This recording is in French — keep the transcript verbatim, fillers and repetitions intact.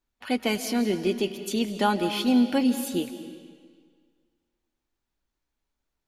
Interprétation de détective dans des films policiers.